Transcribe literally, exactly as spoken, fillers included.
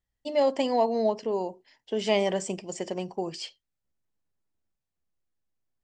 E meu, tem algum outro, outro gênero assim que você também curte?